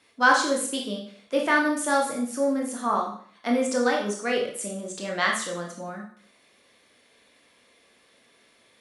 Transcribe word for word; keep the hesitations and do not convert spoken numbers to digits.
While she was speaking, they found themselves in Suleiman's hall, and his delight was great at seeing his dear master once more.